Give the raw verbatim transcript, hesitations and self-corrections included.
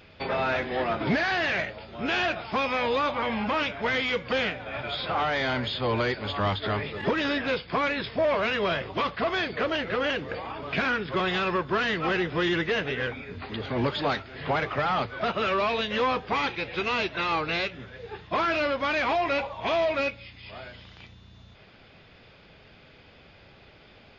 Ned! Ned, for the love of Mike, where you been? Sorry I'm so late, Mister Ostrom. Who do you think this party's for, anyway? Well, come in, come in, come in. Karen's going out of her brain waiting for you to get here. It looks like quite a crowd. Well, they're all in your pocket tonight now, Ned. All right, everybody, hold it, hold it.